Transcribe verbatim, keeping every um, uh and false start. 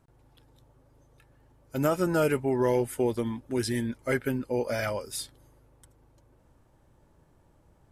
Another notable role for them was in "Open All Hours".